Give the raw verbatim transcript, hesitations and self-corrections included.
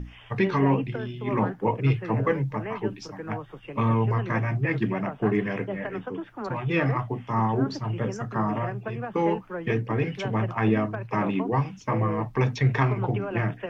Tapi kalau di Lombok nih, kamu kan empat tahun di sana, eh, makanannya gimana kulinernya itu? Soalnya yang aku tahu sampai sekarang itu ya paling cuma ayam taliwang sama peleceng kangkungnya.